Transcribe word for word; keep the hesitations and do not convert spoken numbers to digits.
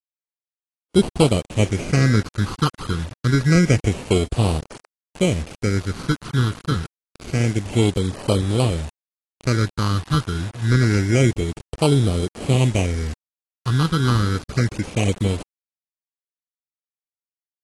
This product has a standard construction and is made up of four parts. First, there is a six mil thick, sand-absorbing foam layer, followed by a heavy, mineral-loaded, polymeric SAM barrier. Another layer is twenty-five mil